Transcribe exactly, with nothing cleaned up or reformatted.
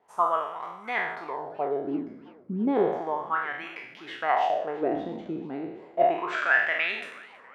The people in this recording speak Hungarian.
Szóval nem tudom, hanyadik, nem tudom, hanyadik kis verseny, meg versenykép, meg epikus költemény.